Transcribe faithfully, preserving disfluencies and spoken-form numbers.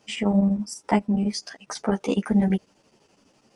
région stagnustre exploitée économiquement.